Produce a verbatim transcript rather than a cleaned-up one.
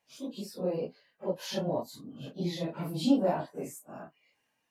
sztuki swojej pod przemocą i że prawdziwy artysta